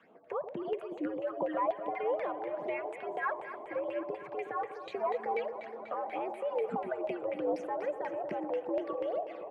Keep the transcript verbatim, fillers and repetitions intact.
तो प्लीज इस वीडियो को लाइक करें, अपने फ्रेंड्स के साथ, रिलेटिव्स के साथ शेयर करें और ऐसी इन्फॉर्मेटिव वीडियो समय समय पर देखने के लिए